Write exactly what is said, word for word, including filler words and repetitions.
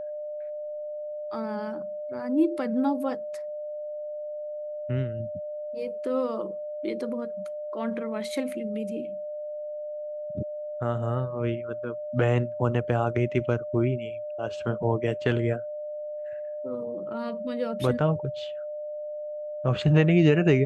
रानी पद्मावत, हम्म ये तो ये तो बहुत कंट्रोवर्शियल फिल्म भी थी। हाँ हाँ, वही मतलब बहन होने पे आ गई थी पर हुई नहीं, लास्ट में हो गया, चल गया। तो आप मुझे ऑप्शन। बताओ कुछ, ऑप्शन देने की जरूरत है क्या?